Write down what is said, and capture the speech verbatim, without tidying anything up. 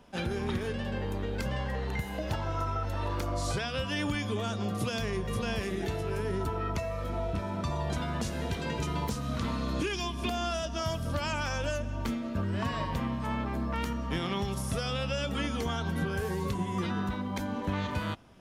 Saturday we go out and play, play, play. You gon' fly us on Friday, yeah. And on Saturday we go out and play.